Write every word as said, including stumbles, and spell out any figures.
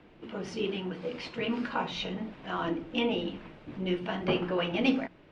proceeding with extreme caution on any new funding going anywhere.